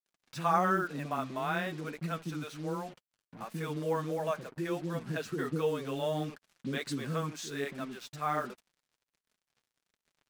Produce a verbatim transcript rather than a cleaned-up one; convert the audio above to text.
tired in my mind when it comes to this world. I feel more and more like a pilgrim as we're going along. It makes me homesick. I'm just tired of